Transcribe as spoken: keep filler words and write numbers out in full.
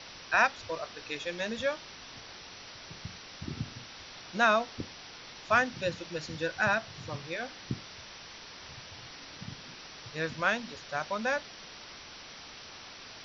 Apps or Application Manager. Now find Facebook Messenger app from here. Here's mine, just tap on that.